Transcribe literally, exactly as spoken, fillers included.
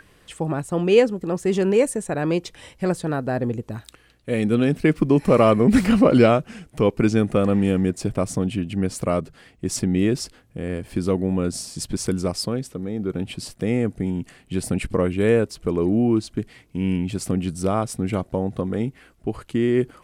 de formação, mesmo que não seja necessariamente relacionada à área militar? É, ainda não entrei para o doutorado, não tem que avaliar. Estou apresentando a minha, minha dissertação de, de mestrado esse mês. É, fiz algumas especializações também durante esse tempo, em gestão de projetos pela U S P, em gestão de desastres no Japão também, porque